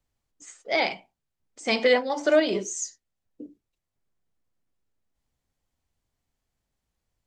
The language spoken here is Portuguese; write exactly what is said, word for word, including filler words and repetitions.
É, sempre demonstrou isso.